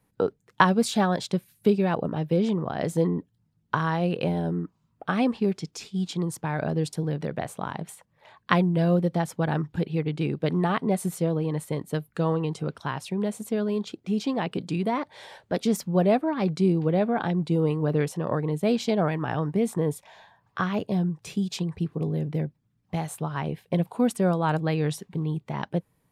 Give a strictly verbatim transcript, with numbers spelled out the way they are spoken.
I was challenged to figure out what my vision was. And I am, I am here to teach and inspire others to live their best lives. I know that that's what I'm put here to do, but not necessarily in a sense of going into a classroom necessarily and teaching. I could do that, but just whatever I do, whatever I'm doing, whether it's in an organization or in my own business, I am teaching people to live their best life. And of course, there are a lot of layers beneath that, but